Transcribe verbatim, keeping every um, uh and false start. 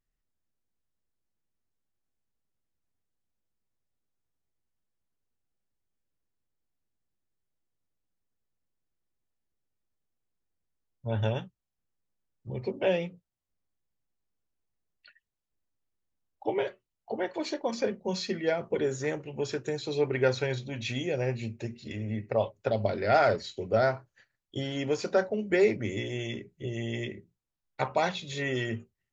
Aham. Muito bem. Como é, como é que você consegue conciliar, por exemplo, você tem suas obrigações do dia, né, de ter que ir para trabalhar, estudar, e você está com um baby, e, e a parte de